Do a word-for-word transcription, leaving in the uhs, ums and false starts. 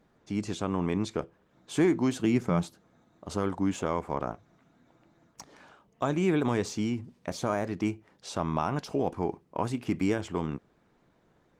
sige til sådan nogle mennesker, søg Guds rige først, og så vil Gud sørge for dig. Og alligevel må jeg sige, at så er det det, som mange tror på, også i Kibera-slummen.